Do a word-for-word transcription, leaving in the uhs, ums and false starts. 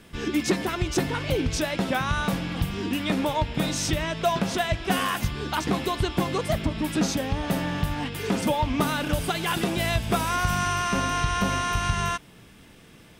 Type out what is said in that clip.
I czekam, i czekam, i czekam. I nie mogę się doczekać, aż pogodzę, pogodzę, pogodzę się z dwoma rodzajami nieba.